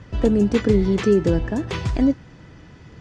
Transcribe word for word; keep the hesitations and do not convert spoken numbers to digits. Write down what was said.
Minute pre heat ചെയ്ത് വെക്കുക. എന്നിട്ട്